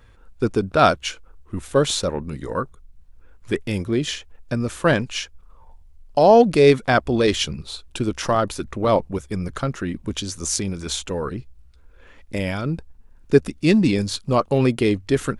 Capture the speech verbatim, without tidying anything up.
that the Dutch, who first settled New York, the English, and the French all gave appellations to the tribes that dwelt within the country, which is the scene of this story, and that the Indians not only gave different